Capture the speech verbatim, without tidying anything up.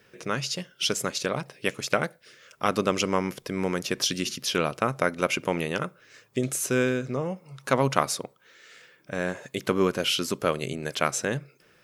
piętnaście szesnaście lat, jakoś tak. A dodam, że mam w tym momencie trzydzieści trzy lata, tak dla przypomnienia, więc no kawał czasu. I to były też zupełnie inne czasy.